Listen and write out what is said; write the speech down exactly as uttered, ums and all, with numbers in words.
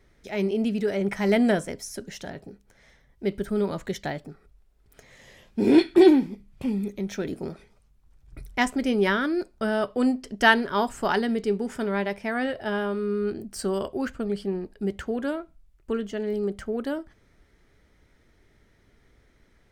einen individuellen Kalender selbst zu gestalten. Mit Betonung auf gestalten. Entschuldigung. Erst mit den Jahren äh, und dann auch vor allem mit dem Buch von Ryder Carroll ähm, zur ursprünglichen Methode, Bullet Journaling Methode.